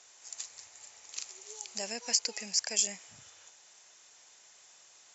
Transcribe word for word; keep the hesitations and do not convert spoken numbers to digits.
давай поступим скажи